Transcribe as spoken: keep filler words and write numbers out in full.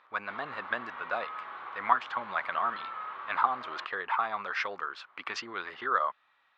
When the men had mended the dike, they marched home like an army, and Hans was carried high on their shoulders because he was a hero.